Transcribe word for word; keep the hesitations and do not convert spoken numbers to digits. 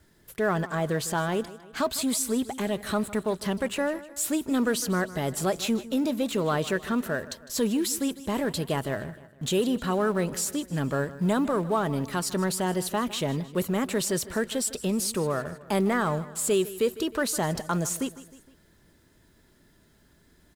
on either side helps you sleep at a comfortable temperature. Sleep Number smart beds let you individualize your comfort, so you sleep better together. J D Power ranks Sleep Number number one in customer satisfaction with mattresses purchased in-store. And now, save fifty percent on the Sleep